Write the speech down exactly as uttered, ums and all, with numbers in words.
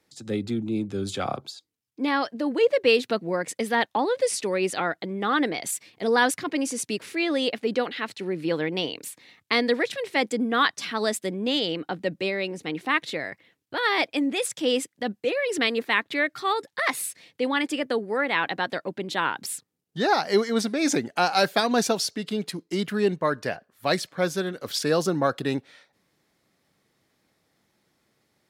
So they do need those jobs. Now, the way the Beige Book works is that all of the stories are anonymous. It allows companies to speak freely if they don't have to reveal their names. And the Richmond Fed did not tell us the name of the bearings manufacturer. But in this case, the bearings manufacturer called us. They wanted to get the word out about their open jobs. Yeah, it, it was amazing. I, I found myself speaking to Adrian Bardet, Vice President of Sales and Marketing.